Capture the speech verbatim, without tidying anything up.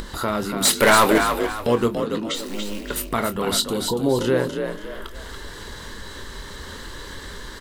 Nacházím zprávu o dobrodružství v Paradolské komoře.